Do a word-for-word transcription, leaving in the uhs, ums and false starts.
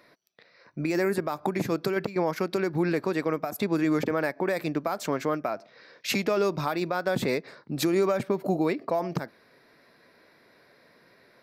বিয়ে দেখো হচ্ছে বাক্যটি সত্য হলে ঠিক এবং অসত্য হলে ভুল লেখো। যে কোনো পাঁচটি প্রতিটি প্রশ্নের মান এক করে এক ইন্টু পাঁচ সমান সমান পাঁচ। শীতল ও ভারী বাতাসে জলীয় বাষ্প খুবই কম থাকে।